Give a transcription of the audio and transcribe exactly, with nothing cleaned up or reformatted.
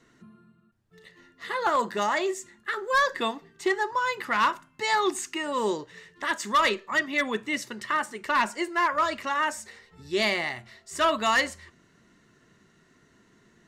Hello guys, and welcome to the Minecraft Build School! That's right, I'm here with this fantastic class. Isn't that right, class? Yeah. So guys,